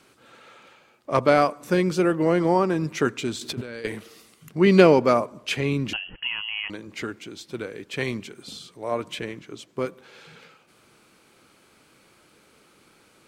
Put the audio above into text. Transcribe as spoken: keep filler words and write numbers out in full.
about things that are going on in churches today. We know about changes in churches today, changes, a lot of changes, but